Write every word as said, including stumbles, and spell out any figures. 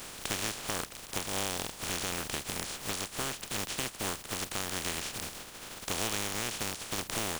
to his heart of all of his undertakings, was the first and chief work of the congregation, the holding of missions for the poor,